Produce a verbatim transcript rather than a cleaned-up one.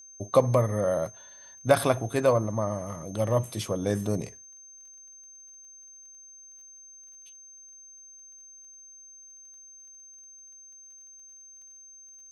وتكبر آه، دخلك وكده، ولا ما جربتش، ولا ايه الدنيا؟